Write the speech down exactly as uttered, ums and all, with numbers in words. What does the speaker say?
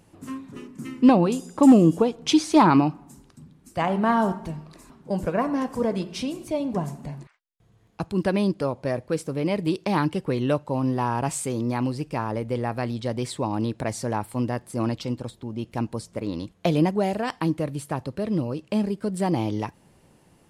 Noi comunque ci siamo. Time Out, un programma a cura di Cinzia Inguanta. Appuntamento per questo venerdì è anche quello con la rassegna musicale della Valigia dei Suoni presso la Fondazione Centro Studi Campostrini. Elena Guerra ha intervistato per noi Enrico Zanella.